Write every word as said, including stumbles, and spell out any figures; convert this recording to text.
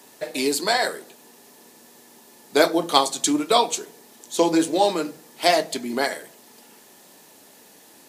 is married. That would constitute adultery. So this woman had to be married.